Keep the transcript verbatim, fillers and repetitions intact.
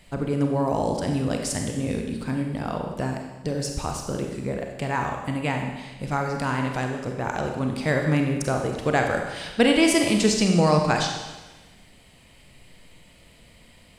celebrity in the world and you like send a nude, you kind of know that there's a possibility it could get get out. And again, if I was a guy and if I looked like that, I like wouldn't care if my nudes got leaked, whatever. But it is an interesting moral question.